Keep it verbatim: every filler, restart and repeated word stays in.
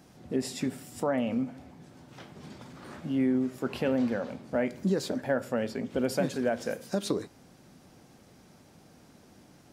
is to frame you for killing Gehrman, right? Yes, sir. I'm paraphrasing, but essentially yes. That's it. Absolutely.